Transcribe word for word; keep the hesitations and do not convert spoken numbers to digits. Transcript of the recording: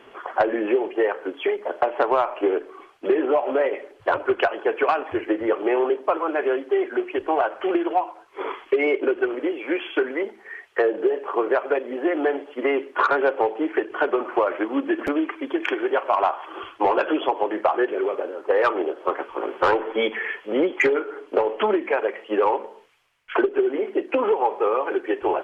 allusion Pierre tout de suite, à savoir que désormais, c'est un peu caricatural ce que je vais dire, mais on n'est pas loin de la vérité, le piéton a tous les droits. Et l'automobiliste juste celui euh, d'être verbalisé, même s'il est très attentif et de très bonne foi. Je vais vous, je vais vous expliquer ce que je veux dire par là. Bon, on a tous entendu parler de la loi Badinter, mille neuf cent quatre-vingt-cinq, qui dit que dans tous les cas d'accident, l'automobiliste est toujours en tort et le piéton a